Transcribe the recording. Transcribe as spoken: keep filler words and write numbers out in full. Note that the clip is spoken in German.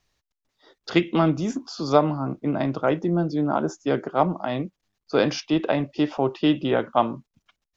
Trägt man diesen Zusammenhang in ein dreidimensionales Diagramm ein, so entsteht ein P V T-Diagramm.